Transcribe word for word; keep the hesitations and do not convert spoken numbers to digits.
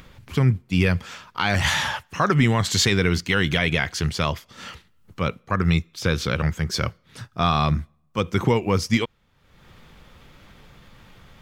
some D M. I part of me wants to say that it was Gary Gygax himself, but part of me says I don't think so. Um, but the quote was the